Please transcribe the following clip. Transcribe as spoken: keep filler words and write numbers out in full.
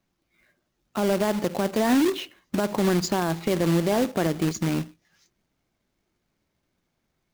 A l'edat de quatre anys va començar a fer de model per a Disney.